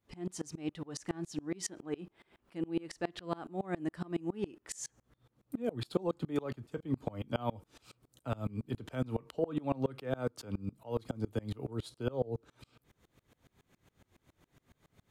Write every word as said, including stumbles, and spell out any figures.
Pence has made to Wisconsin recently, can we expect a lot more in the coming weeks? Yeah, we still look to be like a tipping point. Now, um, it depends what poll you want to look at and all those kinds of things, but we're still